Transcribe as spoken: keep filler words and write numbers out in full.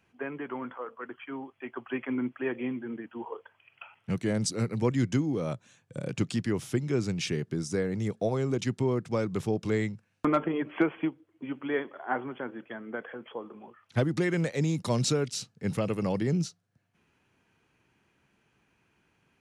then they don't hurt. But if you take a break and then play again, then they do hurt. Okay, and, and what do you do uh, uh, to keep your fingers in shape? Is there any oil that you put while before playing? Nothing. It's just you you play as much as you can. That helps all the more. Have you played in any concerts in front of an audience?